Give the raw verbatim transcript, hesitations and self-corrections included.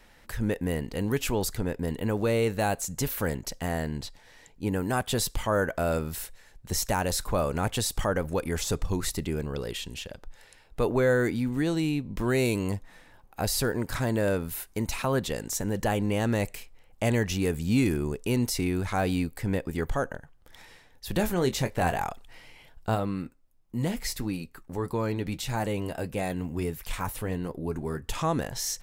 commitment and rituals commitment in a way that's different and, you know, not just part of the status quo, not just part of what you're supposed to do in a relationship, but where you really bring a certain kind of intelligence and the dynamic energy of you into how you commit with your partner. So definitely check that out. Um, next week, we're going to be chatting again with Catherine Woodward Thomas.